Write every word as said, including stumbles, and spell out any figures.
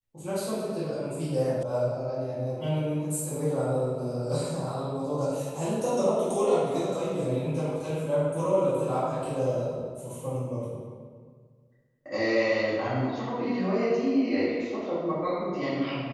وفي نفس الوقت بتبقى مفيدة يعني، فأنا يعني أتمنى إن أنت تستمر على ال- على الموضوع ده. هل أنت ضربت كورة قبل كده طيب؟ يعني أنت محترف في لعب الكورة ولا بتلعبها كده فور فن برضه؟ آه، انا بصراحه بقول لك الهوايه دي جت في فتره ما بقى كنت يعني محببها